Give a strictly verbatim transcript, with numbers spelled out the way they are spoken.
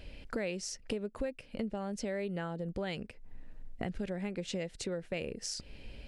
Grace gave a quick, involuntary nod and blink, and put her handkerchief to her face.